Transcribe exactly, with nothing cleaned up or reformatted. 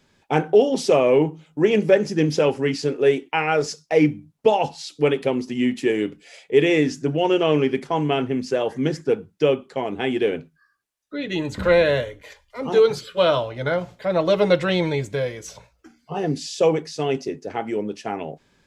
and also reinvented himself recently as a boss when it comes to YouTube. It is the one and only, the con man himself, Mister Doug Con. How you doing? Greetings, Craig. I'm I, doing swell, you know, kind of living the dream these days. I am so excited to have you on the channel